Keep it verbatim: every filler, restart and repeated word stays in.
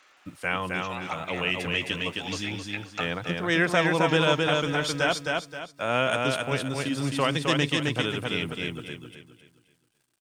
found, found uh, a way to make it make it easy. And I think the Raiders have a little bit of it up in their step uh, at this point in the season. So I think they make it a competitive game.